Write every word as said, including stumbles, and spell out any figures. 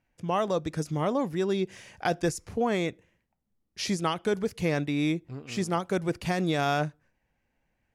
Marlo, because Marlo really, at this point, she's not good with Candy. Mm-mm. She's not good with Kenya.